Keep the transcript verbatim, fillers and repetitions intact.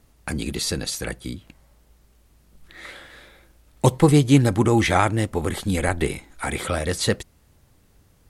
a nikdy se nestratí? Odpovědi nebudou žádné povrchní rady a rychlé recepty.